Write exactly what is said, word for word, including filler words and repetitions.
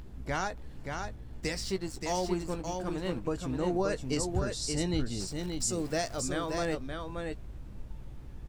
got, got. That shit is that always going to be coming in, but you know what? It's percentages. So that amount of money.